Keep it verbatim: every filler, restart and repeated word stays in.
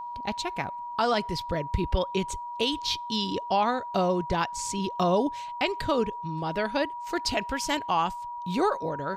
at checkout. I like this bread, people. It's H E R O dot C O and code motherhood for ten percent off your order